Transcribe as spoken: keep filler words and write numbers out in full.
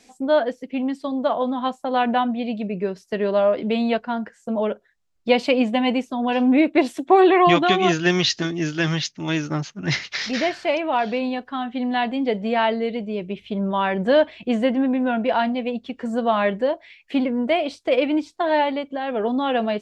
Aslında e, filmin sonunda onu hastalardan biri gibi gösteriyorlar. O beni yakan kısım o. Yaşa izlemediysen umarım büyük bir spoiler oldu Yok yok, ama izlemiştim izlemiştim, o yüzden sana. bir de şey var, beni yakan filmler deyince Diğerleri diye bir film vardı. İzlediğimi bilmiyorum, bir anne ve iki kızı vardı. Filmde işte evin içinde hayaletler var, onu aramaya